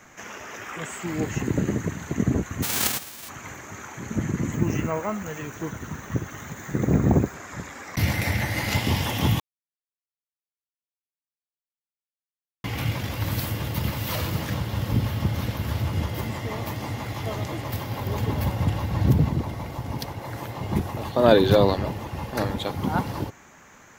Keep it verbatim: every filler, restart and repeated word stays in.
Su okşuyor. Su жиналған, әлі көп. Фонарик жағылама.